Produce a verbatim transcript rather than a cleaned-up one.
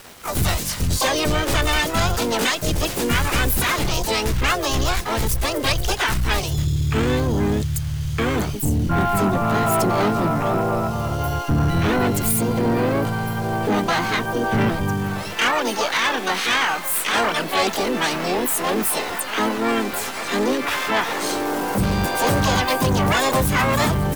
Show your moves on the runway, and you might be picked another on Saturday during Prom Mania or the Spring Break Kickoff Party. I want eyes. It's the best in ever. I want to see the world with a happy heart. I want to get out of the house. I want to break in my new swimsuit. I want a new crush. Didn't get everything you wanted this holiday?